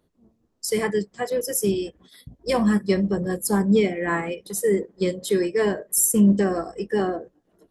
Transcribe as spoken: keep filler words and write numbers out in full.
所以他的他就自己用他原本的专业来，就是研究一个新的一个